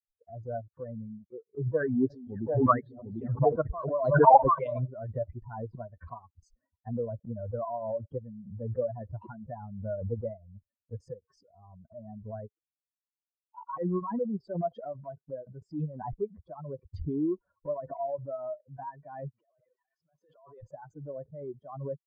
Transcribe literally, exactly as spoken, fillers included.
as a framing is very useful because like there's a part where like all the gangs are deputized by the cops and they're like you know they're all given the go ahead to hunt down the the gang, the six, um, and like it reminded me so much of like the the scene in I think John Wick two where like all the bad guys get like a text message, all the assassins are like, hey, John Wick